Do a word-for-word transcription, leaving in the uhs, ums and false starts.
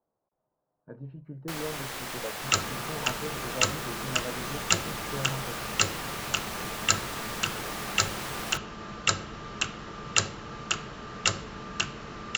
La difficulté vient de ce que la Constitution impose aujourd'hui de généraliser cette expérimentation.